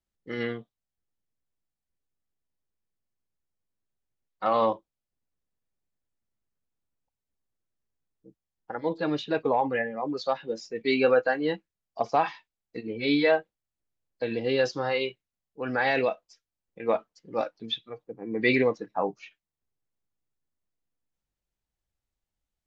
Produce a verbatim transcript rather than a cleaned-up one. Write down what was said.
امم. اه، انا ممكن امشي لك العمر، يعني العمر صح، بس في اجابه تانية اصح، اللي هي اللي هي اسمها ايه؟ قول معايا: الوقت. الوقت الوقت مش هتعرف تفهم، لما بيجري ما بتلحقوش.